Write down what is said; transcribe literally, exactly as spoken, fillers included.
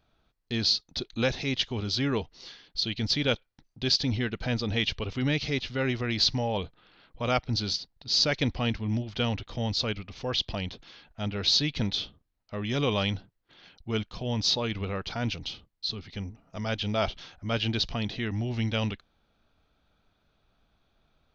is to let h go to zero. So you can see that this thing here depends on h, but if we make h very, very small, what happens is the second point will move down to coincide with the first point, and our secant, our yellow line, will coincide with our tangent. So if you can imagine that, imagine this point here moving down the